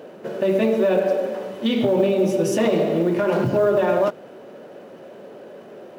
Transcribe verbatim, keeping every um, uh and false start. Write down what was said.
They think that equal means the same, and we kind of blur that line.